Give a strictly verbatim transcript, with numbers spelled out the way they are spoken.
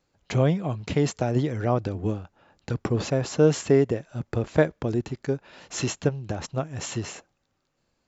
drawing on case studies around the world, the professor said that a perfect political system does not exist